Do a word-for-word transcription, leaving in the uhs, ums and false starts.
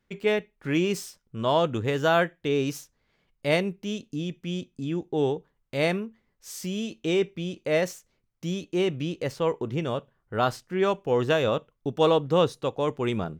ত্ৰিশ ন দুহেজাৰ তেইছ N T E P U O M C A P S T A B এছৰ অধীনত ৰাষ্ট্ৰীয় পৰ্যায়ত উপলব্ধ ষ্টকৰ পৰিমাণ